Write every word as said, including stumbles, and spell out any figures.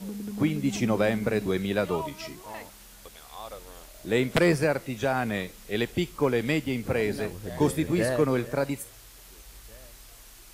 quindici novembre duemiladodici. Le imprese artigiane e le piccole e medie imprese costituiscono il tradizionale